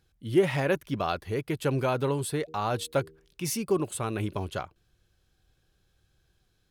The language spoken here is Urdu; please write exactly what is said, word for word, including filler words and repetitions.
یہ حیرت کی بات ہے کہ چمگادڑوں سے آج تک کسی کو نقصان نہیں پہنچا۔